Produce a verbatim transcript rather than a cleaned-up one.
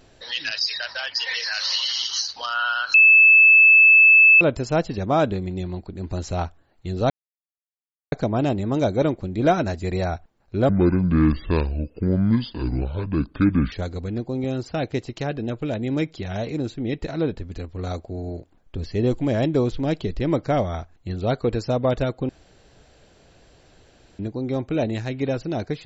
ta sace jama'a domin neman kuɗin fansa yanzu haka mana neman gagarin kundila a Najeriya. Lamarin da ya sa hukumomin tsaro hada kai da shugabannin kungiyoyin sa kai ciki hada na Fulani makiyaya irin su mai Allah da ta fitar fulako. To sai dai kuma yayin da wasu ma ke taimakawa yanzu haka wata sabata kun ni kungiyoyin Fulani har gida suna kashe